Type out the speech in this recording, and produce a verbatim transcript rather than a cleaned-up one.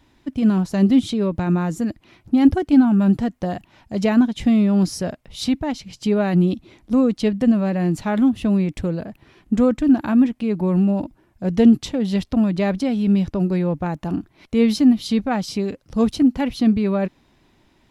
Tina Sandun Shio Bamazil, Nyanto Tina Mamtat, a Janak Chun Yons, Shipash Jiwani, Lu Jibdan Varan, Sarlong Shongi Chula, Jotun Amerki Gormo, a Dunch Jeston Jabja Yimi Tongo Batang, Division Shipash, Lochin Tarpshin Biwar.